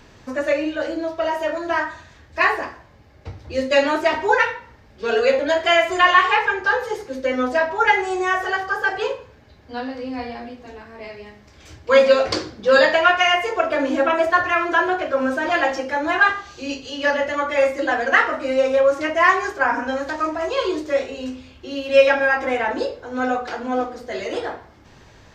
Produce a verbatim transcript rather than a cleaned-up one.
que seguir irnos por la segunda casa. Y usted no se apura. Yo le voy a tener que decir a la jefa entonces que usted no se apura ni, ni hace las cosas bien. No le diga ya ahorita, las haré bien. Pues yo, yo le tengo que decir porque mi jefa me está preguntando que cómo sale la chica nueva y, y yo le tengo que decir la verdad porque yo ya llevo siete años trabajando en esta compañía y usted y, y ella me va a creer a mí, no lo, no lo que usted le diga.